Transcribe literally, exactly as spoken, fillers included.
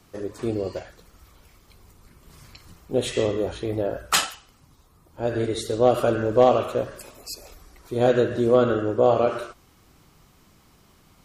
الدين وبعد. نشكر لأخينا هذه الاستضافة المباركة في هذا الديوان المبارك